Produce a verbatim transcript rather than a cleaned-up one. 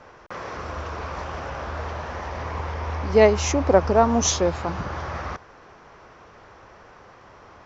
я ищу программу шефа